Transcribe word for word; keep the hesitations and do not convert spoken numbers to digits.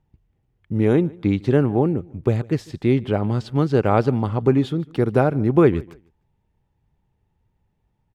میٲنۍ ٹیچرن ووٚن بہٕ ہیکہٕ سٹیج ڈراماہس منٛز رازٕ مہابلی سنٛد کردار نبٲوتھ۔